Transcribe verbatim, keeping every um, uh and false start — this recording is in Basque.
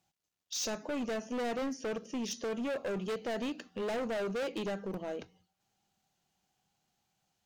Sako idazlearen zortzi istorio horietarik lau daude irakurgai.